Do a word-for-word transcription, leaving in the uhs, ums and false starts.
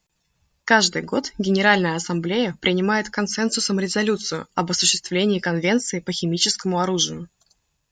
Каждый год Генеральная Ассамблея принимает консенсусом резолюцию об осуществлении Конвенции по химическому оружию.